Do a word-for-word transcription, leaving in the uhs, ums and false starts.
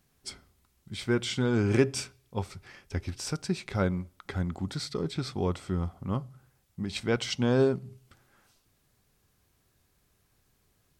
Ich werde schnell Ritt. Auf, da gibt es tatsächlich kein, kein gutes deutsches Wort für. Ne? Ich werde schnell